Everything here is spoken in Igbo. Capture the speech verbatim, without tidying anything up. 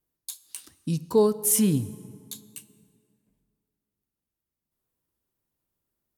iko tii